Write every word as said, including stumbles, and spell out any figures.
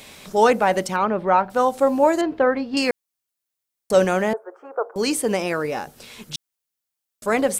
Employed by the town of Rockville for more than thirty years, also known as the chief of police in the area. A friend of